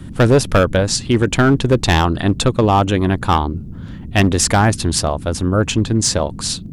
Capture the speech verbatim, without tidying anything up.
For this purpose he returned to the town and took a lodging in a khan, and disguised himself as a merchant in silks.